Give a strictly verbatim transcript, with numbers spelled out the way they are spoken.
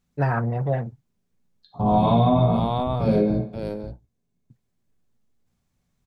นามเนี่ยเพื่อนอ๋ออ๋อเออเออ